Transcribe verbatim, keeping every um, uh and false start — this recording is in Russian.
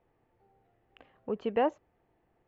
у тебя